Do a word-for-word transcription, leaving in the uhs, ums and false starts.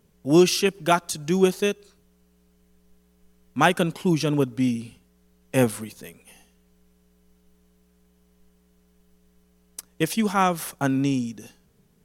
worship got to do with it? My conclusion would be everything. If you have a need